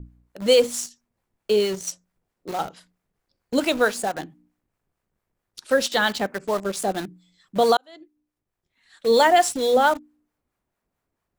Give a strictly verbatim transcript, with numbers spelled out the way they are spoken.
This is love. Look at verse seven. First John chapter four, verse seven. Beloved, let us love